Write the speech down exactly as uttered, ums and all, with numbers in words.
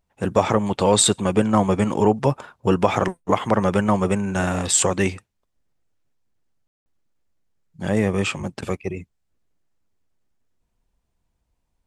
البحر المتوسط ما بيننا وما بين اوروبا، والبحر الاحمر ما بيننا وما بين آه، السعوديه. ايوه يا باشا، ما انت فاكر ايه.